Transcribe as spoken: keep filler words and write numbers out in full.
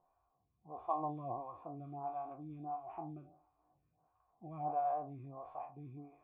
وصلى الله وسلم على نبينا محمد وعلى آله وصحبه